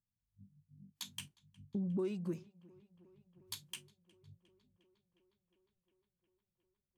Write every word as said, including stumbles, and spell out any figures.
ụgbọ igwe